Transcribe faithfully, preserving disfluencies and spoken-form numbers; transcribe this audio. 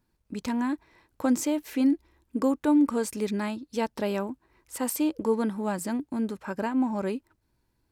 बिथाङा खनसे फिन गौतम घ'ष लिरनाय यात्रायाव सासे गुबुन हौवाजों उन्दुफाग्रा महरै